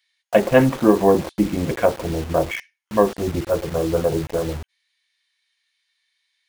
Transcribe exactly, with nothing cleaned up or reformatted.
I tend to avoid speaking the customers much, mostly because of my limited German.